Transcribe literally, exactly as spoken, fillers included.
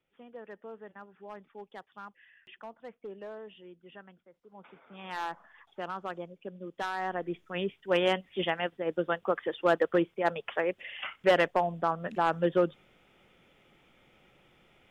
ne devrait pas venir vous voir une fois ou quatre ans. Je compte rester là. J'ai déjà manifesté mon soutien à différents organismes communautaires, à des citoyens et citoyennes. Si jamais vous avez besoin de quoi que ce soit, de ne pas hésiter à m'écrire. Je vais répondre dans, dans la mesure du